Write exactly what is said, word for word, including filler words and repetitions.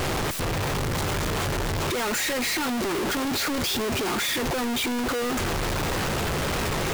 表示上榜中出题表示冠军歌。